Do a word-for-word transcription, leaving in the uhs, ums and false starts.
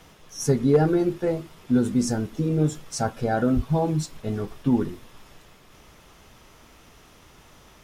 Seguidamente, los bizantinos saquearon Homs en octubre.